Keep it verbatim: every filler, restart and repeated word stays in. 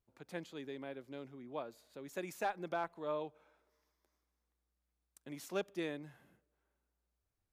Potentially, they might have known who he was. So he said he sat in the back row, and he slipped in,